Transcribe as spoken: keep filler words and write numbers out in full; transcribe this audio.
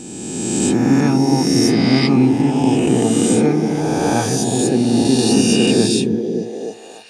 C'est la majorité pour la responsabilité de cette situation.